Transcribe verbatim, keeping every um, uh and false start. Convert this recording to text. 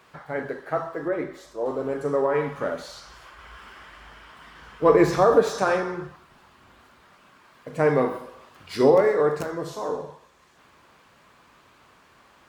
Time to cut the grapes, throw them into the wine press. Well, is harvest time a time of joy or a time of sorrow?